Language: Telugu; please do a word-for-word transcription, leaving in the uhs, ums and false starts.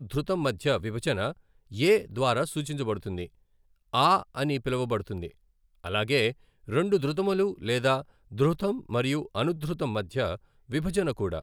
ధృతం మధ్య విభజన ఏ ద్వారా సూచించబడుతుంది, ఆ అని పిలువబడుతుంది, అలాగే రెండు ధృతములు లేదా ధృతం మరియు అనుధృతం మధ్య విభజన కూడా.